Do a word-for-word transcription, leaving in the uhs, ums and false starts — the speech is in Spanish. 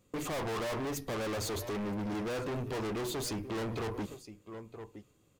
muy favorables para la sostenibilidad de un poderoso ciclón tropical.